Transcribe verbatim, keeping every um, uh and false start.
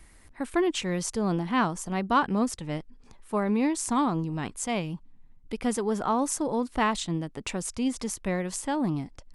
Her furniture is still in the house, and I bought most of it, for a mere song, you might say, because it was all so old-fashioned that the trustees despaired of selling it.